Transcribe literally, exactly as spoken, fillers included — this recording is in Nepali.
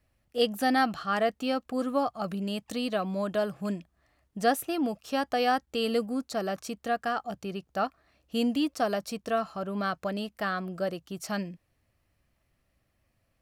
एकजना भारतीय पूर्व अभिनेत्री र मोडल हुन् जसले मुख्यतया तेलुगु चलचित्रका अतिरिक्त हिन्दी चलचित्रहरूमा पनि काम गरेकी छन्।